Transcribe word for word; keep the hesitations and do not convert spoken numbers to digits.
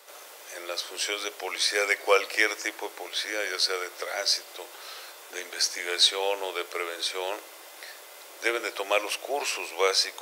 en las funciones de policía, de cualquier tipo de policía, ya sea de tránsito, de investigación o de prevención, deben de tomar los cursos básicos